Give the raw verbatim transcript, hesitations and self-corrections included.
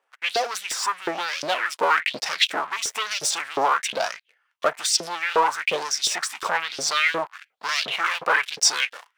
And that was the Civil War, and that was very contextual. We still have the Civil War today. Like the Civil War, if it was a sixty kilometer zone, right, here, but if it's a